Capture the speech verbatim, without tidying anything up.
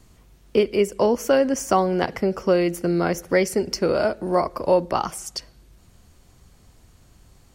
It is also the song that concludes the most recent tour, Rock or Bust.